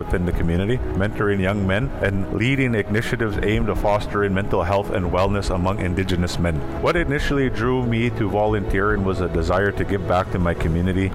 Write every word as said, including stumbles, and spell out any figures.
within the community, mentoring young men, and leading initiatives aimed at fostering mental health and wellness among Indigenous men. What initially drew me to volunteering was a desire to give back to my community